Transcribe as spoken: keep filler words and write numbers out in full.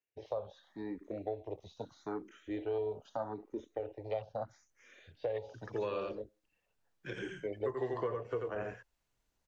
E sabes que, como bom portista que sou, eu prefiro, gostava que o Sporting ganhasse já esta Claro, temporada do que eu ainda. concordo também.